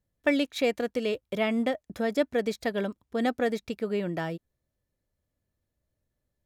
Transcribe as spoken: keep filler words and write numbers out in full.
മദനപ്പള്ളി ക്ഷേത്രത്തിലെ രണ്ട് ധ്വജപ്രതിഷ്ഠകളും പുനഃപ്രതിഷ്ഠിക്കുകയുണ്ടായി.